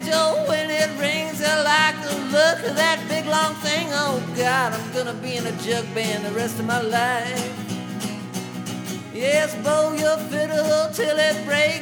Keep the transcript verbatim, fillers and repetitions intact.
When it rains, I like the look of that big long thing. Oh God, I'm gonna be in a jug band the rest of my life. Yes, blow your fiddle till it breaks.